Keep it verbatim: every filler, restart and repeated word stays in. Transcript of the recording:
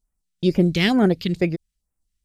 You can download a configuration